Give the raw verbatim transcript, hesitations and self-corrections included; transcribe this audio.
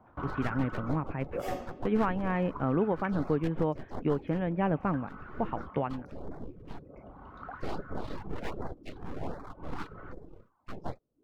有喜郎诶，本话拍表这句话应该呃，如果翻成国语就是说，有钱人家的饭碗不好端啊。